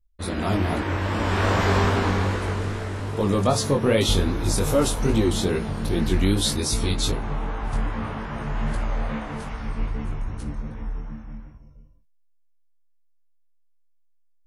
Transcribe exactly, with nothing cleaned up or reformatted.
nine hundred. Volvo Bus Corporation is the first producer to introduce this feature.